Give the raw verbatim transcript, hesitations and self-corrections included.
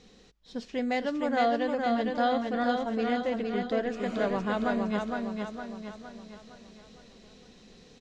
Sus primeros moradores documentados fueron las familias de agricultores que trabajaban en esta zona.